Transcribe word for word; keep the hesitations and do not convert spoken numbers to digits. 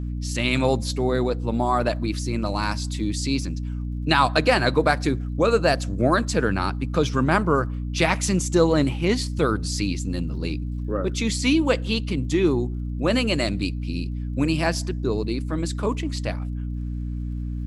Same old story with Lamar that we've seen the last two seasons. Now, again, I go back to whether that's warranted or not, because remember, Jackson's still in his third season in the league. Right. But you see what he can do winning an M V P when he has stability from his coaching staff.